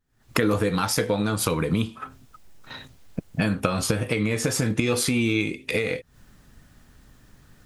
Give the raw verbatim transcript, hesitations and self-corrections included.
que los demás se pongan sobre mí. Entonces, en ese sentido, sí, eh,